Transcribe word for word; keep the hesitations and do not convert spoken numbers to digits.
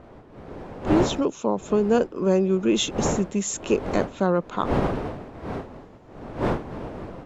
Please look for Fernand when you reach Cityscape at Farrer Park.